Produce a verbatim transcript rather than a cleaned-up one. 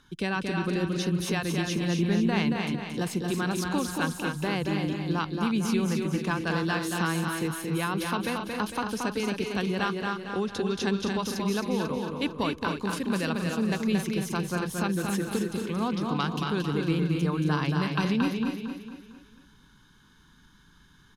dichiarato di voler licenziare diecimila dipendenti. La settimana scorsa anche Verily, la divisione dedicata alle life sciences di Alphabet, ha fatto sapere che taglierà oltre duecento posti di lavoro. E poi, a conferma della profonda crisi che sta attraversando il settore tecnologico, ma anche quello delle vendite online, all'inizio